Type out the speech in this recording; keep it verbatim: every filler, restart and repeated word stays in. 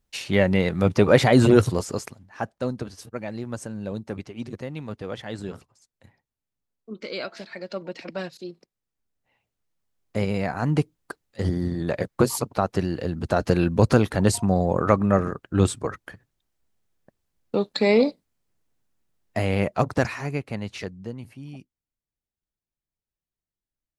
يعني ما بتبقاش عايزه يخلص اصلا، حتى وانت بتتفرج عليه مثلا لو انت بتعيده تاني ما بتبقاش عايزه يخلص. انت ايه اكتر حاجة طب بتحبها فيه؟ آه عندك ال- القصة بتاعت ال... ال- بتاعت البطل كان اسمه راجنر لوسبورg. اوكي. آه اكتر حاجة كانت شداني فيه